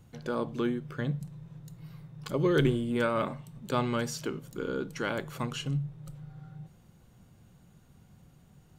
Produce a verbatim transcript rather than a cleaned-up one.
Our blueprint. I've already uh, done most of the drag function.